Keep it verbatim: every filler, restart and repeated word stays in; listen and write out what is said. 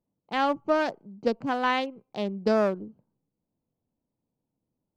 Alfred Jacalyn and Derl